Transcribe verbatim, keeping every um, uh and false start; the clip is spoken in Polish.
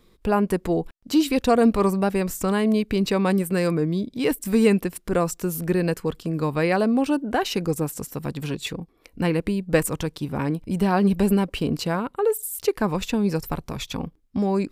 Plan typu dziś wieczorem porozmawiam z co najmniej pięcioma nieznajomymi jest wyjęty wprost z gry networkingowej, ale może da się go zastosować w życiu. Najlepiej bez oczekiwań, idealnie bez napięcia, ale z ciekawością i z otwartością. Mój